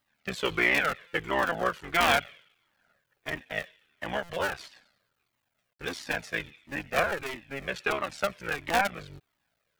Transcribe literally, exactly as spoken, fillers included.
disobeying or ignoring a word from God, and, and, and weren't blessed. In this sense, they, they died. They, they missed out on something that God was